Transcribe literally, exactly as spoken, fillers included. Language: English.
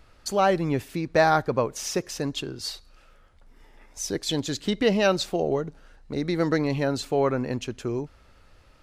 Sliding your feet back about six inches. Six inches. Keep your hands forward. Maybe even bring your hands forward an inch or two.